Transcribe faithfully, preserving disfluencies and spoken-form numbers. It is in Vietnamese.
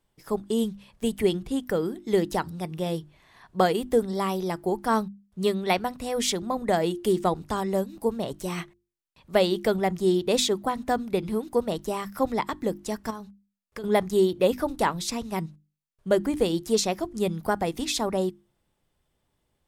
không yên vì chuyện thi cử lựa chọn ngành nghề. Bởi tương lai là của con, nhưng lại mang theo sự mong đợi kỳ vọng to lớn của mẹ cha. Vậy cần làm gì để sự quan tâm định hướng của mẹ cha không là áp lực cho con? Cần làm gì để không chọn sai ngành? Mời quý vị chia sẻ góc nhìn qua bài viết sau đây.